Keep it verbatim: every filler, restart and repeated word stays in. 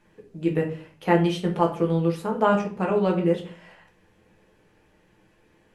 gibi kendi işinin patronu olursan daha çok para olabilir.